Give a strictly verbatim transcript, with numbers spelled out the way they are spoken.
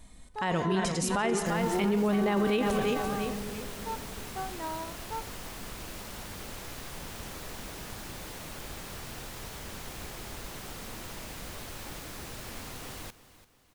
I don't mean to despise them any more than I would April.